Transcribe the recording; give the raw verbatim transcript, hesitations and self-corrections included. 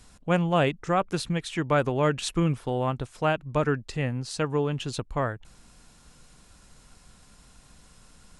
When light, drop this mixture by the large spoonful onto flat buttered tins several inches apart.